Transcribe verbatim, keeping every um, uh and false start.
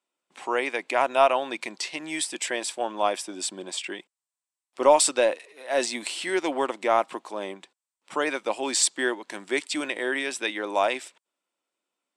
pray that God not only continues to transform lives through this ministry, but also that as you hear the word of God proclaimed, pray that the Holy Spirit will convict you in areas that your life